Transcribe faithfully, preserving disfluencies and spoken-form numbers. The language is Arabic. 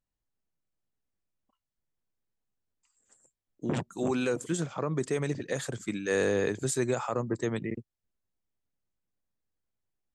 و- والفلوس الحرام بتعمل ايه في الاخر؟ في ال- الفلوس اللي جايه حرام بتعمل ايه؟